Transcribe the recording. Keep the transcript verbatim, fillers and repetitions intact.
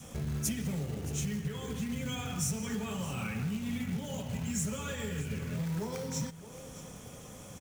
Титул чемпионки мира завоевала Нили Блок, Израиль.